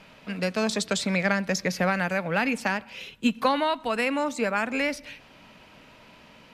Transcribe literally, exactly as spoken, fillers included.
de todos estos inmigrantes que se van a regularizar y cómo podemos llevarles